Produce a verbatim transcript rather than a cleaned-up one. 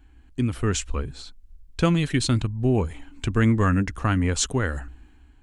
In the first place, tell me if you sent a boy to bring Bernard to Crimea Square.